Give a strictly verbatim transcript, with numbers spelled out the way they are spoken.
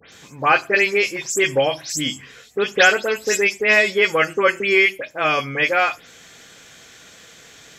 बात करेंगे इसके बॉक्स की, तो चारों तरफ से देखते हैं ये वन ट्वेंटी एट मेगा